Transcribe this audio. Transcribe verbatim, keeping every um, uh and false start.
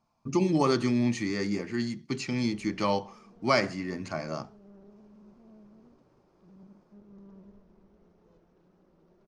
中国的军工企业也是一不轻易去招外籍人才的。